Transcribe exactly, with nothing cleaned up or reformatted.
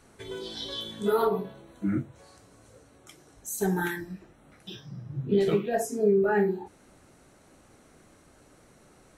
Bro. Hmm? Samani. Inapitia simu nyumbani.